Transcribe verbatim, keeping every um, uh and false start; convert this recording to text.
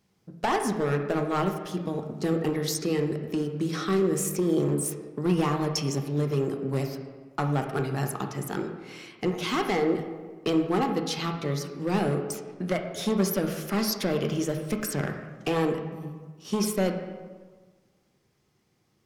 buzzword, but a lot of people don't understand the behind-the-scenes realities of living with a loved one who has autism. And Kevin, in one of the chapters, wrote that he was so frustrated. He's a fixer, and he said,